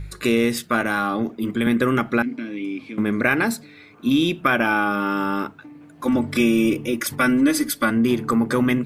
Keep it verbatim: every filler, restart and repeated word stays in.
que es para u- implementar una planta de geomembranas y para como que expandir, no es expandir, como que aumentar